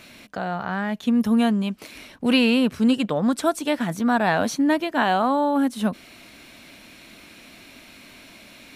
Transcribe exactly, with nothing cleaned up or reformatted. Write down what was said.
아, 김동현님, 우리 분위기 너무 처지게 가지 말아요. 신나게 가요. 해주셨고.